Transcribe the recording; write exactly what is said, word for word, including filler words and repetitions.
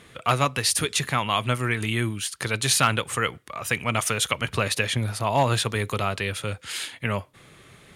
I've had this Twitch account that I've never really used because I just signed up for it. I think when I first got my PlayStation, I thought, oh, this will be a good idea for, you know,